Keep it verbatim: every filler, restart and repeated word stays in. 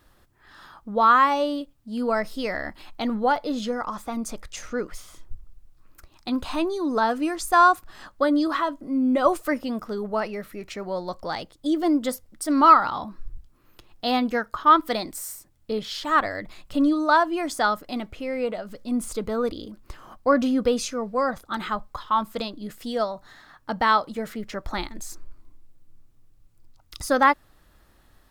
why you are here, and what is your authentic truth. And can you love yourself when you have no freaking clue what your future will look like, even just tomorrow, and your confidence is shattered? Can you love yourself in a period of instability? Or do you base your worth on how confident you feel about your future plans? So that